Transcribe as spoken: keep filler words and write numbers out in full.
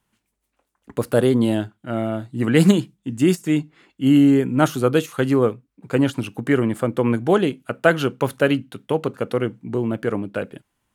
повторение э, явлений, действий. И в нашу задачу входило, конечно же, купирование фантомных болей, а также повторить тот опыт, который был на первом этапе.